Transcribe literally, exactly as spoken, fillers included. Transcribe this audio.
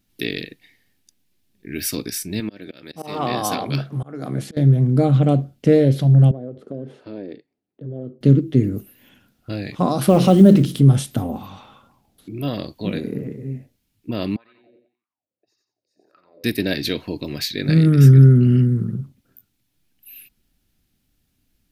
てるそうですね、丸亀製麺さああ、んが。ま丸亀製麺が払って、その名前を使わせはい。てもらってるっていう。はい。はあ、それ初めて聞きましたわ。まあ、これ、ええ、まあ、あんまり出てない情報かもしれうないですけど。うん。ん。